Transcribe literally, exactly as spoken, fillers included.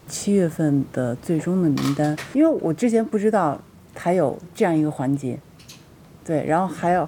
七月份的最终的名单，因为我之前不知道还有这样一个环节，对，然后还要